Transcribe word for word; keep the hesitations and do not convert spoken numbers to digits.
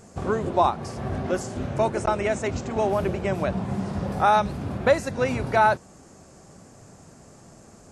groove box. Let's focus on the S H two oh one to begin with. Um, basically, you've got